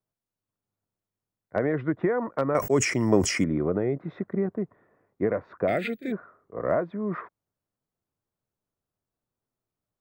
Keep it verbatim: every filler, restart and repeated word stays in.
А между тем она очень молчалива на эти секреты и расскажет их разве уж